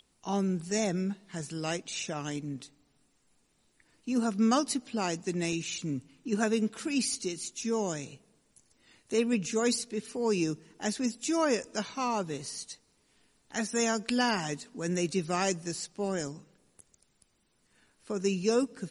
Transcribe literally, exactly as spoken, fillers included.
On them has light shined. You have multiplied the nation. You have increased its joy. They rejoice before you as with joy at the harvest, as they are glad when they divide the spoil. For the yoke of